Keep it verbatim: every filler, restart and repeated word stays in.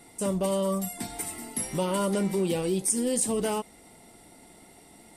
上榜，妈们不要一直抽到。